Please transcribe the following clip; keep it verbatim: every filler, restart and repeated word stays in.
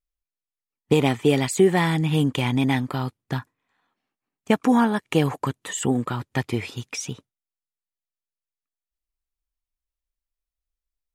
Vedä vielä syvään henkeä nenän kautta ja puhalla keuhkot suun kautta tyhjiksi.